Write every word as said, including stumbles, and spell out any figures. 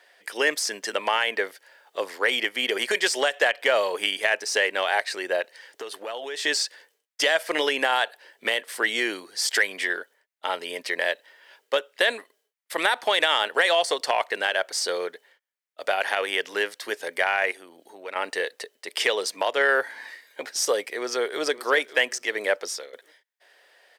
glimpse into the mind of, of Ray DeVito. He couldn't just let that go. He had to say, no, actually, that those well wishes, definitely not meant for you, stranger on the internet. But then from that point on, Ray also talked in that episode about how he had lived with a guy who, who went on to, to, to kill his mother. It was like, it was a, it was a great Thanksgiving episode.